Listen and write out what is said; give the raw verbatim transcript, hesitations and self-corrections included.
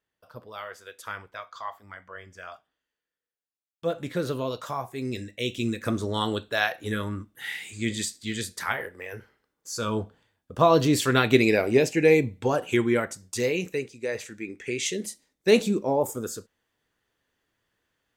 a couple hours at a time without coughing my brains out. But because of all the coughing and aching that comes along with that, you know, you're just you're just tired, man. So apologies for not getting it out yesterday, but here we are today. Thank you guys for being patient. Thank you all for the support.